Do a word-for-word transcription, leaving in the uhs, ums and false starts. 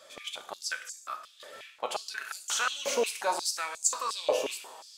jeszcze koncepcji na początek. Czemu szóstka została? Co to za oszustwo?